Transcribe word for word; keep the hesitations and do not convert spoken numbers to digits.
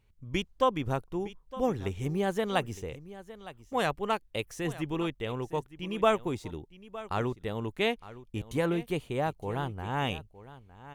বিত্ত বিভাগটো বৰ লেহেমীয়া যেন লাগিছে। মই আপোনাক এক্সেছ দিবলৈ তেওঁলোকক তিনিবাৰ কৈছিলো আৰু তেওঁলোকে এতিয়ালৈকে সেয়া কৰা নাই।